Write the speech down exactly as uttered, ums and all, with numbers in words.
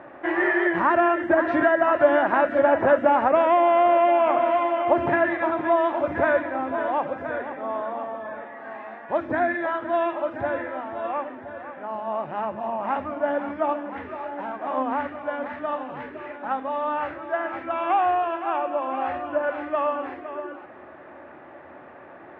حرم ذکر لب حضرت زهرا حسین الله حسین الله حسین الله حسین الله ابا عبدالله ابا عبدالله ابا عبدالله ابا عبدالله